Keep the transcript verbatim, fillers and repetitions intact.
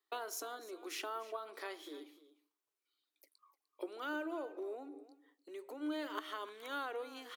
Gurikubaasa nigushangwa nkahi? Omwaro ogu ni gumwe aha myaro